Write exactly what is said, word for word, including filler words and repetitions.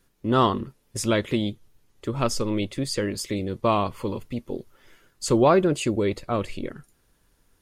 None is likely to hassle me too seriously in a bar full of people, so why don't you wait out here?